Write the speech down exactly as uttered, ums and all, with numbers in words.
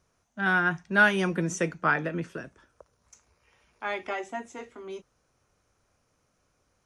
Uh, now I am going to say goodbye. Let me flip. All right, guys, that's it for me.